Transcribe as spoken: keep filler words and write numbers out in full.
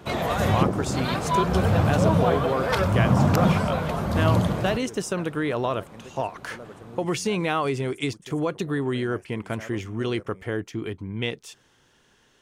Democracy stood with him as a bulwark against Russia. Now, that is to some degree a lot of talk. What we're seeing now is, you know, is to what degree were European countries really prepared to admit